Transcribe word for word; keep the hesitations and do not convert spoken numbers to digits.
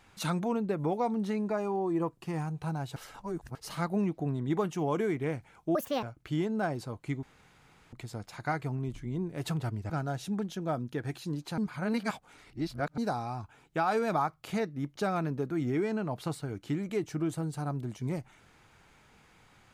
장 보는데 뭐가 문제인가요? 이렇게 한탄하셔. 사공육공님 이번 주 월요일에 오스트리아 비엔나에서 귀국해서 자가격리 중인 애청자입니다. 하나 신분증과 함께 백신 이 차 발언이가 있습니다. 야외 마켓 입장하는데도 예외는 없었어요. 길게 줄을 선 사람들 중에